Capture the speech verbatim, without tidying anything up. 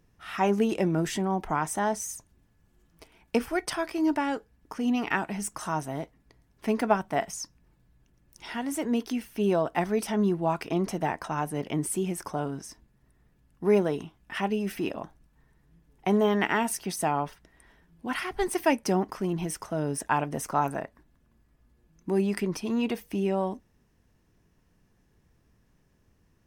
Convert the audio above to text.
highly emotional process? If we're talking about cleaning out his closet, think about this. How does it make you feel every time you walk into that closet and see his clothes? Really, how do you feel? And then ask yourself, what happens if I don't clean his clothes out of this closet? Will you continue to feel